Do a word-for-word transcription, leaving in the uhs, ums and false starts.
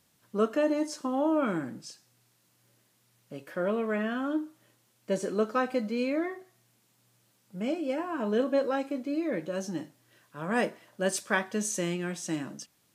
Look at its horns. They curl around. Does it look like a deer? May, yeah, a little bit like a deer, doesn't it? All right, let's practice saying our sounds.